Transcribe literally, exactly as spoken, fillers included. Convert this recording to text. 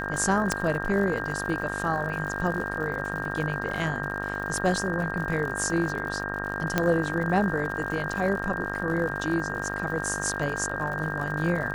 It sounds quite a period to speak of following his public career from beginning to end, especially when compared with Caesar's, until it is remembered that the entire public career of Jesus covered the space of only one year.